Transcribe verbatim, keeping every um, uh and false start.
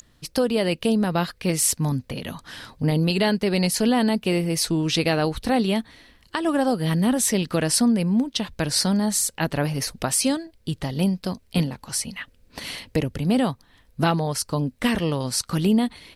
Historia de Keima Vázquez Montero, una inmigrante venezolana que desde su llegada a Australia ha logrado ganarse el corazón de muchas personas a través de su pasión y talento en la cocina. Pero primero, vamos con Carlos Colina,